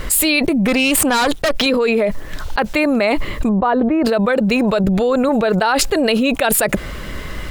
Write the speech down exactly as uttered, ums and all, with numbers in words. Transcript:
Seat grease ਨਾਲ ਢਕੀ ਹੋਈ ਹੈ ਅਤੇ ਮੈਂ ਬਲਦੀ ਰਬੜ ਦੀ ਬਦਬੂ ਨੂੰ ਬਰਦਾਸ਼ਤ ਨਹੀਂ ਕਰ ਸਕਦਾ।